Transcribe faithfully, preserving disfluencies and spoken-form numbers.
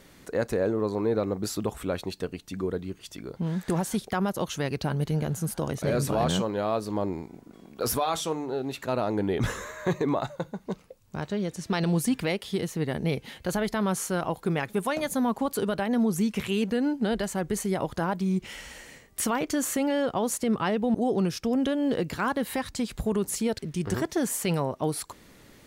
R T L oder so, nee, dann bist du doch vielleicht nicht der Richtige oder die Richtige. Hm. Du hast dich damals auch schwer getan mit den ganzen Storys. Ja, es war ne? schon, ja, also man, es war schon äh, nicht gerade angenehm, immer. Warte, jetzt ist meine Musik weg, hier ist wieder, nee, das habe ich damals äh, auch gemerkt. Wir wollen jetzt noch mal kurz über deine Musik reden, ne? Deshalb bist du ja auch da, die zweite Single aus dem Album Uhr ohne Stunden, äh, gerade fertig produziert, die dritte Single aus